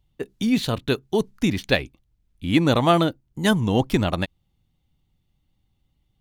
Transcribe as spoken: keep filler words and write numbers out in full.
ഈ ഷർട്ട് ഒത്തിരി ഇഷ്ടായി. ഈ നിറമാണ് ഞാൻ നോക്കി നടന്നെ.